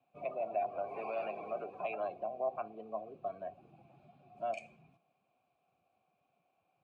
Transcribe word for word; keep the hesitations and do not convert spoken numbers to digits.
Các em đạp là xê vê này cũng nó được hay rồi, chống bó phanh trên con clip mình này. À.